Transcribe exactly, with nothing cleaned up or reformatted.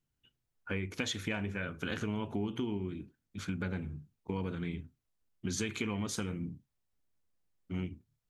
هيكتشف يعني في, في الاخر ان هو قوته في البدني، قوه بدنيه، مش زي كيلو مثلا. مم.